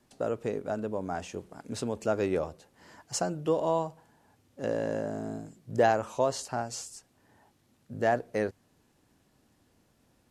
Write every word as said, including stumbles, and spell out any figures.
برای پیوند با معشوق، مثل مطلق یاد. اصلا دعا درخواست هست در ارتباط